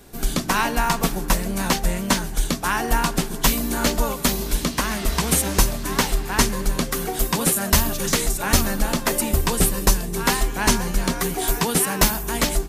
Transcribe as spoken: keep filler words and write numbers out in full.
Balaba kupenga penga, balaba kuchina ngoku, bala bosala, banana, bosala, banana, ati bosala, banana, bosala, ay